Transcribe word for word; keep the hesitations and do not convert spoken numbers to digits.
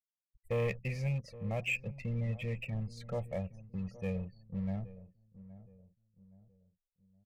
There isn't much a teenager can scoff at these days, you know?